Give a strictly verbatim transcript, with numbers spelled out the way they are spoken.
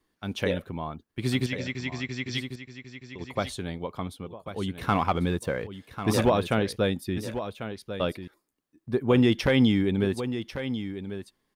and chain yeah. of command, because you because you because you because you because you because you because you because you because you because questioning what comes from a, or you cannot have a military. This is what I was trying to explain to. This is what I was trying to explain. Like when they train you in the military, when they train you in the military.